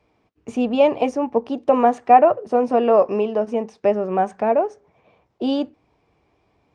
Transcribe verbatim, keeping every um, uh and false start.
Si bien es un poquito más caro, son solo mil doscientos pesos más caros y